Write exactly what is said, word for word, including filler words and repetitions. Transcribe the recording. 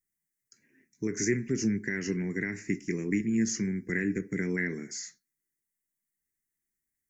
L'exemple és un cas on el gràfic i la línia són un parell de paral·leles.